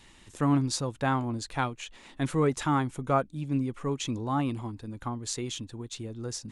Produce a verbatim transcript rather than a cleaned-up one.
thrown himself down on his couch, and for a time forgot even the approaching lion hunt and the conversation to which he had listened.